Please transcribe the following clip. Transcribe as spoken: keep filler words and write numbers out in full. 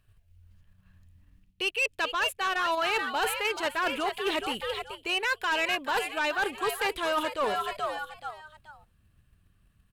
Ticket તપાસનારાઓએ બસને જતા રોકી હતી. તેના કારણે બસ ડ્રાઈવર ગુસ્સે થયો હતો.